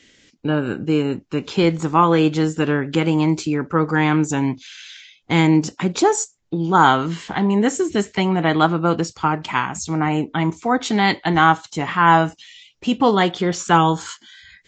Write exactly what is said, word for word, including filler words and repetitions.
the the the kids of all ages that are getting into your programs. And and I just love, I mean, this is this thing that I love about this podcast. When I, I'm fortunate enough to have people like yourself